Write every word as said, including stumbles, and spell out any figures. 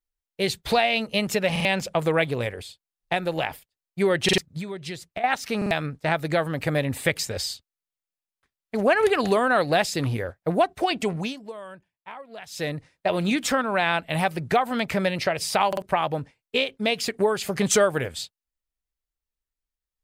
is playing into the hands of the regulators and the left. You are just you are just asking them to have the government come in and fix this. And when are we going to learn our lesson here? At what point do we learn our lesson that when you turn around and have the government come in and try to solve a problem, it makes it worse for conservatives?